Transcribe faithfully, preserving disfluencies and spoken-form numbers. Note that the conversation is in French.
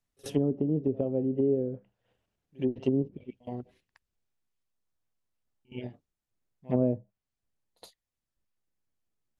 se vient au tennis de faire valider euh, le tennis. Enfin, ouais. Ouais.